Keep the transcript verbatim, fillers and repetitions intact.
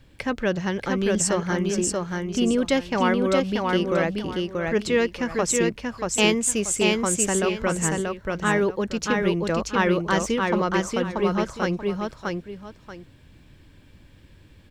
শিক্ষা প্ৰধান অনিল চৌহানজী, তিনিওটা সেৱাৰ মুৰব্বী কেইগৰাকী, প্ৰতিৰক্ষা সচিব, এন চি চিৰ সঞ্চালক প্ৰধান আৰু অতিথিবৃন্দ আৰু আজিৰ সমাৱেশত বৃহৎ সংখ্যক